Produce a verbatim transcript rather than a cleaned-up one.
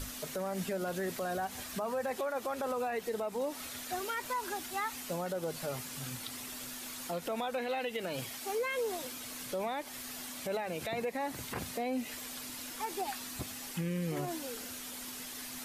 बर्तमान झील लाइब्रेरी पढ़ाला बाबू एटा कोन कोनटा लगा है बाबू टमाटो गछ टमाटो गछ और टमाटो हेलानी कि नहीं हेलानी टमाट हेलानी काई देखा काई अजे हम